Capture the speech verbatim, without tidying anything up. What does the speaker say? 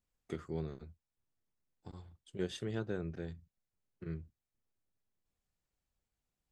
그 그거는 아, 좀 열심히 해야 되는데 음,